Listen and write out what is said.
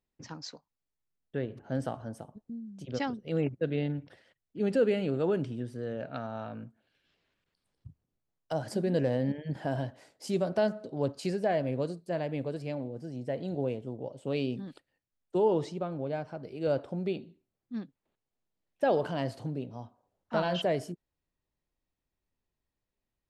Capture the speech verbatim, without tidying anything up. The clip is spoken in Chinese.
场所。对，很少很少，嗯，基本不是，因为这边，因为这边有个问题就是，啊、呃，这边的人，呵呵西方，但我其实在美国之在来美国之前，我自己在英国也住过，所以嗯所有西方国家它的一个通病，嗯在我看来是通病啊。当啊，然，在西